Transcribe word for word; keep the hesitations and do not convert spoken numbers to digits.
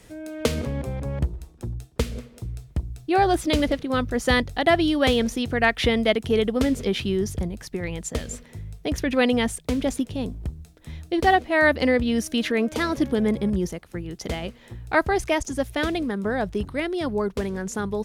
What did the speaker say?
You're listening to fifty-one percent, a W A M C production dedicated to women's issues and experiences. Thanks for joining us. I'm Jesse King. We've got a pair of interviews featuring talented women in music for you today. Our first guest is a founding member of the Grammy Award-winning ensemble